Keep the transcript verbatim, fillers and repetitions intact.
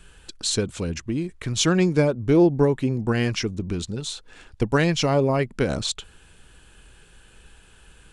said Fledgeby. "Concerning that bill-broking branch of the business, the branch I like best